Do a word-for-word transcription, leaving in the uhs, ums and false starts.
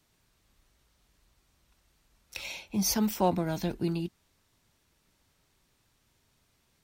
In some form or other, we need